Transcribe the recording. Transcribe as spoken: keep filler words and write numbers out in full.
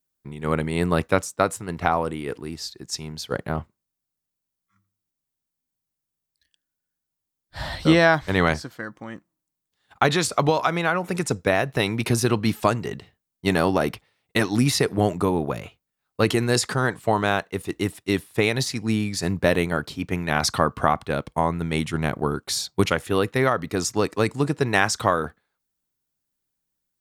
You know what I mean? Like that's that's the mentality, at least it seems right now. So, yeah. Anyway, that's a fair point. I just, well, I mean, I don't think it's a bad thing because it'll be funded. You know, like at least it won't go away. Like in this current format, if if if fantasy leagues and betting are keeping NASCAR propped up on the major networks, which I feel like they are, because like like look at the NASCAR